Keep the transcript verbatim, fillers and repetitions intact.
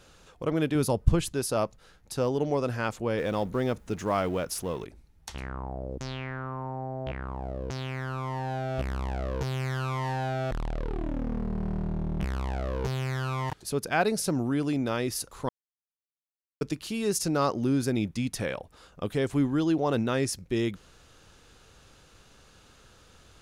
What I'm going to do is I'll push this up to a little more than halfway, and I'll bring up the dry wet slowly. So it's adding some really nice crunch. But the key is to not lose any detail. Okay, if we really want a nice big